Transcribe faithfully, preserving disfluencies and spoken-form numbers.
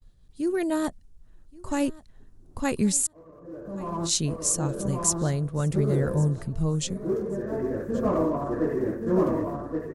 You were not quite, quite yourself, she softly explained, wondering at her own composure.